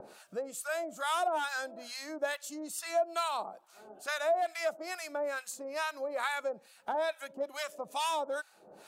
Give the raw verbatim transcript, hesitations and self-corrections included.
These things write I unto you, that ye sin not. Said, and if any man sin, we have an advocate with the Father,